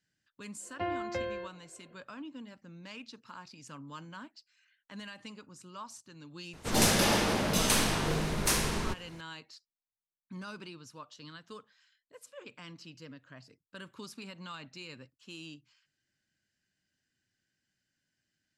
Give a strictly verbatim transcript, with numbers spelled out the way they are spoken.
when suddenly on T V One they said, we're only going to have the major parties on one night. And then I think it was lost in the weeds. Friday night, nobody was watching. And I thought, that's very anti-democratic. But of course, we had no idea that key